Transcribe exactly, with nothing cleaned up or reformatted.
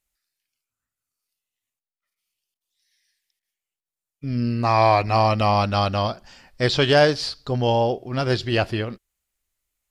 No, no, no, no, no. Eso ya es como una desviación.